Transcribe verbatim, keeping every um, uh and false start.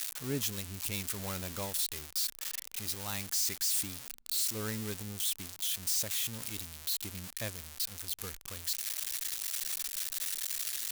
Originally, he came from one of the Gulf states. His lank six feet, slurring rhythm of speech, and sectional idioms giving evidence of his birthplace.